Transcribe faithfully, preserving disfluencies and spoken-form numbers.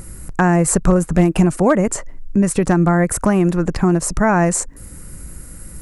"I suppose the bank can afford it," Mister Dunbar exclaimed with a tone of surprise.